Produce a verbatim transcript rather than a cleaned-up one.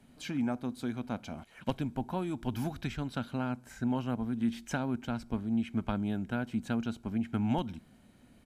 czyli na to, co ich otacza. O tym pokoju po dwóch tysiącach lat, można powiedzieć, cały czas powinniśmy pamiętać i cały czas powinniśmy modlić.